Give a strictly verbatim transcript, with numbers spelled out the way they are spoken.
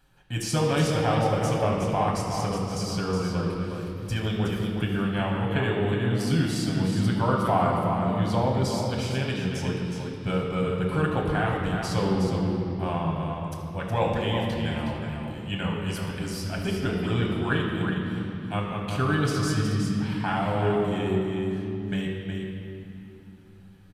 It's so nice to have all that stuff out of the box instead of necessarily like dealing with figuring out, okay, we'll use Zeus and we'll use a guard five, and we'll use all this like, shenanigans, like the, the, the critical path being so, so um, like well paved now, you know, is, is I think been really great. I'm, I'm curious to see how it